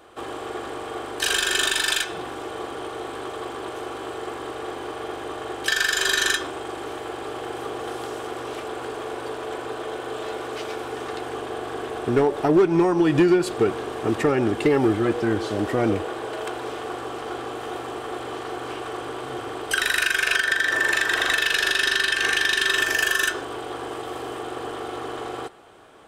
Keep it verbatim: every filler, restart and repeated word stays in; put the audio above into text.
I don't, I wouldn't normally do this, but I'm trying to, the camera's right there, so I'm trying to.